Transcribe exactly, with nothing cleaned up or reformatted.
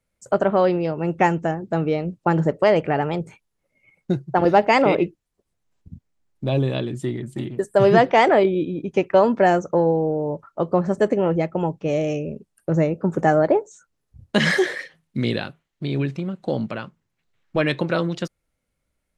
Es otro hobby mío, me encanta también, cuando se puede, claramente. Está muy bacano. Eh, Y dale, dale, sigue, sigue. está muy bacano. ¿Y, y- y qué compras? O, o cosas de tecnología como que, no sé, computadores. Mira, mi última compra. Bueno, he comprado muchas